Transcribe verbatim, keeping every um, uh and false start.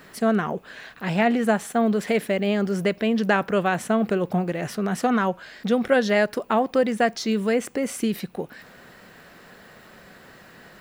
A realização dos referendos depende da aprovação pelo Congresso Nacional de um projeto autorizativo específico.